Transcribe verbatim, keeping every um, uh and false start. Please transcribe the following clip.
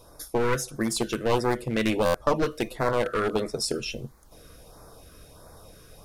Forest Research Advisory Committee went public to counter Irving's assertion.